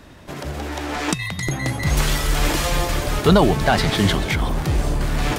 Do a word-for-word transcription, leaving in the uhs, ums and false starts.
轮到我们大显身手的时候，